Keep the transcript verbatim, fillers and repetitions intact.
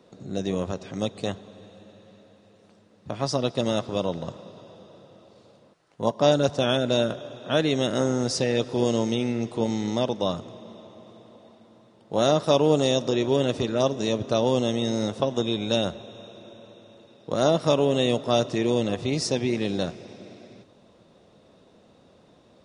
الذي هو فتح مكة، فحصل كما أخبر الله. وقال تعالى: علم أن سيكون منكم مرضى وآخرون يضربون في الأرض يبتغون من فضل الله وآخرون يقاتلون في سبيل الله.